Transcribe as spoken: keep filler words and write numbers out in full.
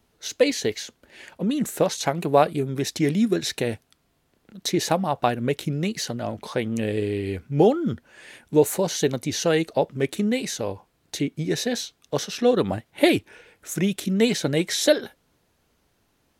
SpaceX. Og min første tanke var, jamen hvis de alligevel skal til at samarbejde med kineserne omkring øh, månen, hvorfor sender de så ikke op med kinesere til I S S? Og så slår det mig, hey, fordi kineserne ikke selv